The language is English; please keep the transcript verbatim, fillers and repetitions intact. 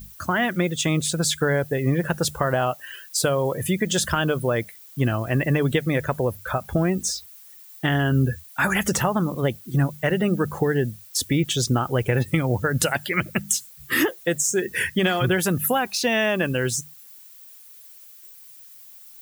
client made a change to the script. They need to cut this part out. So if you could just kind of like, you know, and, and they would give me a couple of cut points, and I would have to tell them, like, you know, editing recorded speech is not like editing a Word document. It's, you know, there's inflection and there's